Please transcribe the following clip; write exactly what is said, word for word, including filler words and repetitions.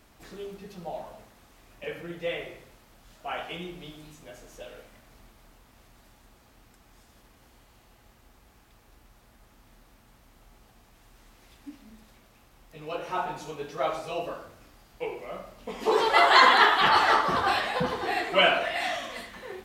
Cling to tomorrow, every day, by any means necessary. And what happens when the drought is over? Over? Well,